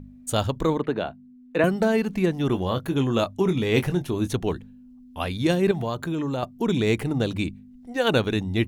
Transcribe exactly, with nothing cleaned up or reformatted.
സഹപ്രവർത്തക രണ്ടായിരത്തി അഞ്ഞൂറ് വാക്കുകളുള്ള ഒരു ലേഖനം ചോദിച്ചപ്പോൾ അയ്യായിരം വാക്കുകളുള്ള ഒരു ലേഖനം നൽകി ഞാൻ അവരെ ഞെട്ടിച്ചു.